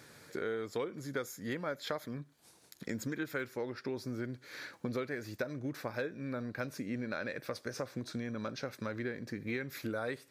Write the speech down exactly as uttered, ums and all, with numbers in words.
Äh, sollten sie das jemals schaffen, ins Mittelfeld vorgestoßen sind und sollte er sich dann gut verhalten, dann kannst du ihn in eine etwas besser funktionierende Mannschaft mal wieder integrieren. Vielleicht